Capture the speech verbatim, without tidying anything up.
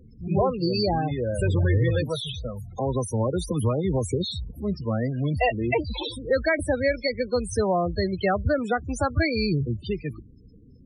Bom dia. Sejam bem-vindos à sugestão. Aos Açores, estamos bem? E vocês? Muito bem, muito feliz. Eu quero saber o que é que aconteceu ontem, Miquel. Podemos já começar por aí. O que é que aconteceu?